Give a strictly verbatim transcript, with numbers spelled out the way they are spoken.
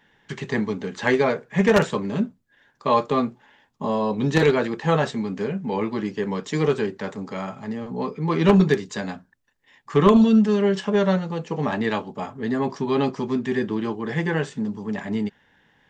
이렇게 된 분들, 자기가 해결할 수 없는 그 어떤 어, 문제를 가지고 태어나신 분들, 뭐 얼굴이 이게 뭐 찌그러져 있다든가 아니면 뭐, 뭐 이런 분들 있잖아. 그런 분들을 차별하는 건 조금 아니라고 봐. 왜냐면 그거는 그분들의 노력으로 해결할 수 있는 부분이 아니니.